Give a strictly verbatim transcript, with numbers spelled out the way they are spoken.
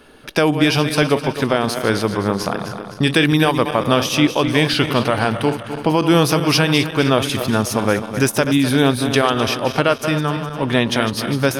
kapitału bieżącego pokrywają swoje zobowiązania. Nieterminowe płatności od większych kontrahentów powodują zaburzenie ich płynności finansowej, destabilizując działalność operacyjną, ograniczając inwestycje